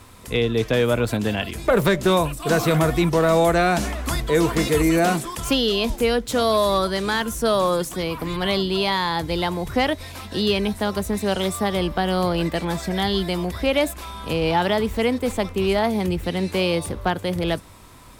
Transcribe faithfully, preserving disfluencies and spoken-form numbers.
el Estadio Barrio Centenario. Perfecto, gracias Martín por ahora. Euge, querida. Sí, este ocho de marzo se conmemora el Día de la Mujer y en esta ocasión se va a realizar el Paro Internacional de Mujeres. Eh, habrá diferentes actividades en diferentes partes de la